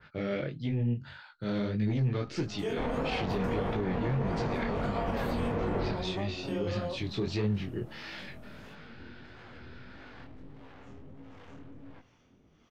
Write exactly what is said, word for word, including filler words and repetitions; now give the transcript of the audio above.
呃，应呃那个用到自己的时间比较多，因为我自己还有更好的事情，我想学习，我想去做兼职。